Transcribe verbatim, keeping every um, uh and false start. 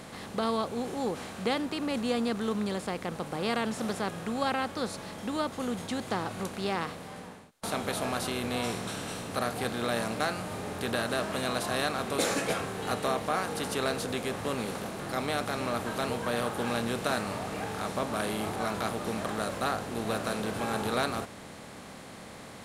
bahwa U U dan tim medianya belum menyelesaikan pembayaran sebesar dua ratus dua puluh juta rupiah. Sampai somasi ini terakhir dilayangkan, tidak ada penyelesaian atau atau apa cicilan sedikit pun gitu. Kami akan melakukan upaya hukum lanjutan, apa baik langkah hukum perdata, gugatan di pengadilan.